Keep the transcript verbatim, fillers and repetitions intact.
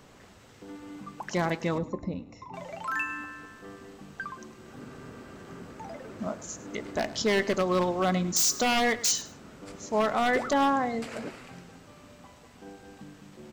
Gotta go with the pink. Let's get back here, get a little running start for our dive.